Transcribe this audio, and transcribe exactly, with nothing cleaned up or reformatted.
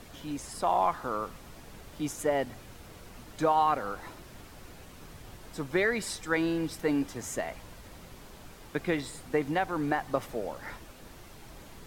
he saw her, he said, "Daughter." It's a very strange thing to say because they've never met before.